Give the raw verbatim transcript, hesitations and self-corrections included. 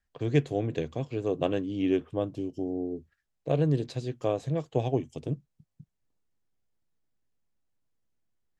그게 도움이 될까? 그래서 나는 이 일을 그만두고 다른 일을 찾을까 생각도 하고 있거든.